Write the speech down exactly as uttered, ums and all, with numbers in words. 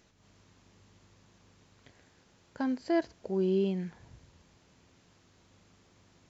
концерт куин